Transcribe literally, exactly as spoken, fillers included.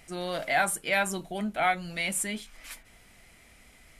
So eher, eher so grundlagenmäßig.